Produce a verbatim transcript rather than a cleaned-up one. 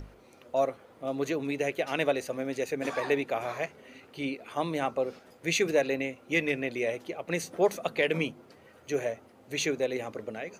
और मुझे उम्मीद है कि आने वाले समय में, जैसे मैंने पहले भी कहा है, कि हम यहाँ पर विश्वविद्यालय ने ये निर्णय लिया है कि अपनी स्पोर्ट्स अकेडमी जो है विश्वविद्यालय यहाँ पर बनाएगा।